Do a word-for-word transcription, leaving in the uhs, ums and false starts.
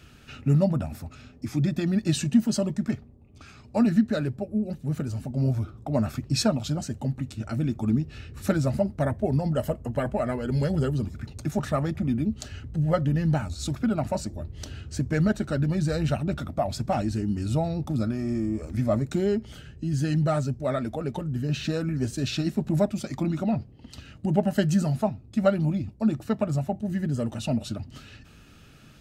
Le nombre d'enfants, il faut déterminer et surtout il faut s'en occuper. On ne vit plus à l'époque où on pouvait faire des enfants comme on veut, comme en Afrique. Ici en Occident, c'est compliqué. Avec l'économie, il faut faire des enfants par rapport au nombre d'enfants, par rapport à la moyens que vous allez vous en occuper. Il faut travailler tous les deux pour pouvoir donner une base. S'occuper d'un enfant, c'est quoi? C'est permettre que demain, ils aient un jardin quelque part. On ne sait pas, ils aient une maison, que vous allez vivre avec eux. Ils aient une base pour aller à l'école. L'école devient chère, l'université est chère. Il faut prévoir tout ça économiquement. Vous ne pouvez pas faire dix enfants. Qui va les nourrir? On ne fait pas des enfants pour vivre des allocations en Occident.